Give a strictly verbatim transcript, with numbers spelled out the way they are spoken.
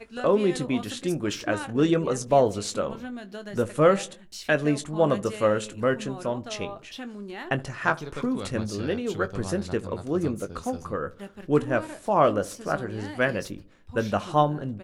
only to be distinguished as William Osbaldistone, the first, at least one of the first, merchants on 'Change, and to have proved him the lineal representative of William the Conqueror would have far less flattered his vanity than the hum and